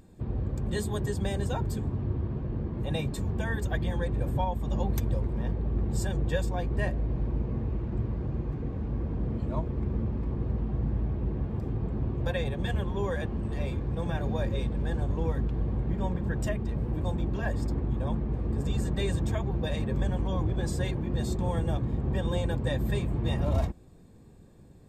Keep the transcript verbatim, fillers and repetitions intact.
This is what this man is up to. And they two-thirds are getting ready to fall for the okie doke, man. Simple, just like that. You know? But hey, the men of the Lord, hey, no matter what, hey, the men of the Lord, we're going to be protected. We're going to be blessed, you know? Because these are days of trouble, but hey, the men of the Lord, we've been safe, we've been storing up, we've been laying up that faith, we've been uh,